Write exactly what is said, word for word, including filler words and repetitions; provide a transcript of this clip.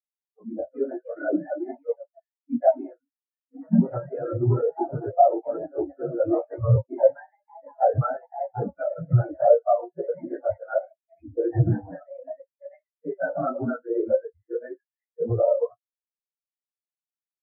combinaciones con alejamiento y también hemos ampliado el número de puntos de pago con la introducción de la nueva tecnología. Además, nuestra personalizada de pago que permite fraccionar intereses de moneda. Estas son algunas de las decisiones que hemos dado a conocer.